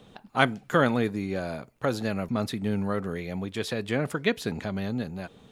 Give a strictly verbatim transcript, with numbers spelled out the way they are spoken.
I'm currently the uh, president of Muncie Noon Rotary, and we just had Jennifer Gibson come in and uh,